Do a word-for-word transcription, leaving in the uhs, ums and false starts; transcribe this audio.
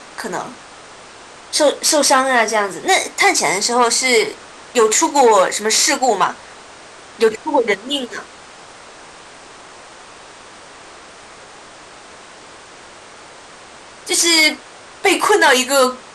可能受受伤啊这样子。那探险的时候是有出过什么事故吗？有出过人命呢？就是被困到一个